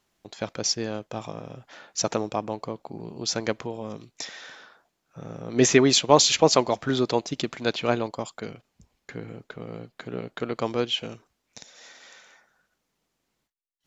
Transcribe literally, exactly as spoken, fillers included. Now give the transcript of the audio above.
te faire passer euh, par euh, certainement par Bangkok ou, ou Singapour. euh, euh, mais c'est oui, je pense, je pense que c'est encore plus authentique et plus naturel encore que, que, que, que le, que le Cambodge.